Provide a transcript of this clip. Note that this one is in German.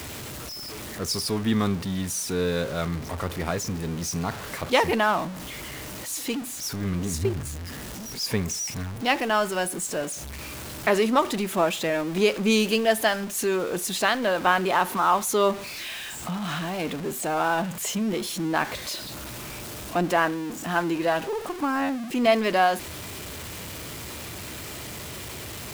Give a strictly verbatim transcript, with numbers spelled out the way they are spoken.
Also so wie man diese, ähm, oh Gott, wie heißen die denn, diese Nacktkatzen? Ja, genau. Sphinx. So wie man die Sphinx. Sphinx, ja. Ja, genau, sowas ist das. Also ich mochte die Vorstellung. Wie, wie ging das dann zu, zustande? Waren die Affen auch so, oh hi, du bist aber ziemlich nackt. Und dann haben die gedacht, oh guck mal, wie nennen wir das?